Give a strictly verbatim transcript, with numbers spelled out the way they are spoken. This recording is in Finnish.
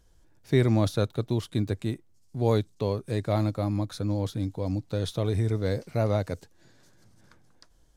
firmoissa, jotka tuskin teki voittoa eikä ainakaan maksanut osinkoa, mutta jossa oli hirveän räväkät